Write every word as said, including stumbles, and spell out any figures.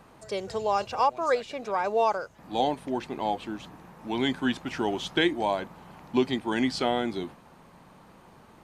to launch Operation Dry Water. Law enforcement officers will increase patrols statewide looking for any signs of